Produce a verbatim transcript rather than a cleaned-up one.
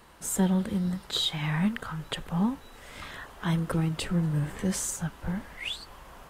settled in the chair and comfortable, I'm going to remove the slippers